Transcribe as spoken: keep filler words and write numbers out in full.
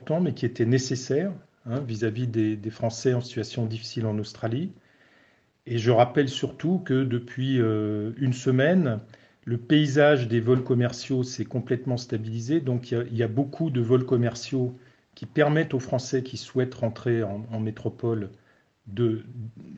mais qui était nécessaire hein, vis-à-vis des, des Français en situation difficile en Australie. Et je rappelle surtout que depuis euh, une semaine, le paysage des vols commerciaux s'est complètement stabilisé. Donc il y a, il y a beaucoup de vols commerciaux qui permettent aux Français qui souhaitent rentrer en, en métropole de,